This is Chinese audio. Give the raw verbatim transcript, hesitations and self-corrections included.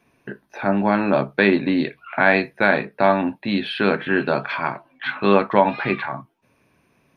参观了贝利埃在当地设置的卡车装配厂。